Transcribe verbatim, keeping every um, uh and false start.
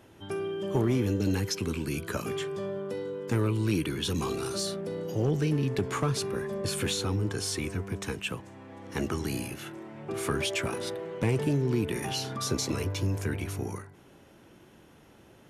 or even the next Little League coach. There are leaders among us. All they need to prosper is for someone to see their potential and believe. First Trust, banking leaders since nineteen thirty-four.